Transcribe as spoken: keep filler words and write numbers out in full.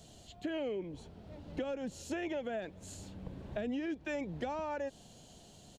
tombs, go to sing events, and you think God is